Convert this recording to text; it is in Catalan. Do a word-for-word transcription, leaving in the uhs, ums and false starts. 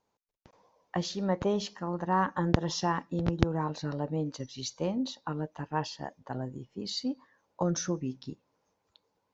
Així mateix caldrà endreçar i millorar els elements existents a la terrassa de l'edifici on s'ubiqui.